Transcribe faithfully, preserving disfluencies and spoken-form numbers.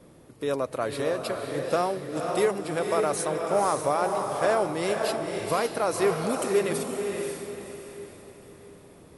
pela tragédia. Então, o termo de reparação com a Vale realmente vai trazer muito benefício.